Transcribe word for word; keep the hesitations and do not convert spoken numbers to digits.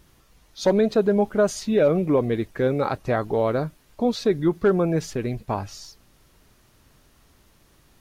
Somente a democracia anglo-americana até agora conseguiu permanecer em paz.